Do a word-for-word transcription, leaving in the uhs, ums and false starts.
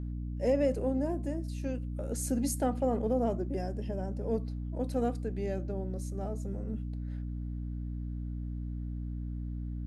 Evet, o nerede? Şu Sırbistan falan oralarda bir yerde herhalde. O, o tarafta bir yerde olması lazım onun.